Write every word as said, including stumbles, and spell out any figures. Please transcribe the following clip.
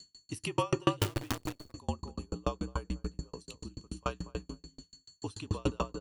इसके बाद अकाउंट बनेगा, लॉगिन आईडी बनेगा, उसकी पूरी प्रोफाइल बनेगी। उसके बाद